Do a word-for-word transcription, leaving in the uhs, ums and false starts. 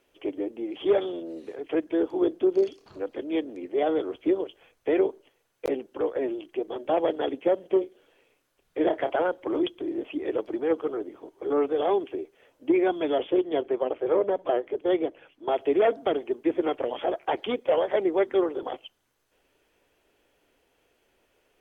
que dirigían el Frente de Juventudes no tenían ni idea de los ciegos, pero el, el que mandaba en Alicante era catalán, por lo visto, y decía, lo primero que nos dijo, los de la ONCE, díganme las señas de Barcelona para que traigan material para que empiecen a trabajar. Aquí trabajan igual que los demás.